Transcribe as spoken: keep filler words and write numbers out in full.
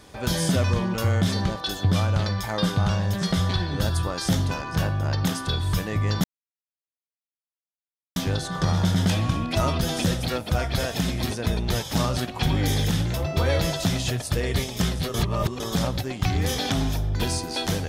Several nerves and left his right arm paralyzed. That's why sometimes at night Mister Finnegan just cries. Compensates the fact that he's an in the closet queer, wearing t-shirts stating he's the lover of the year. Missus Finnegan